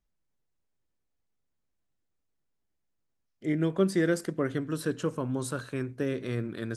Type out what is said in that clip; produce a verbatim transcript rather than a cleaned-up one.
¿Y no consideras que, por ejemplo, se ha hecho famosa gente en, en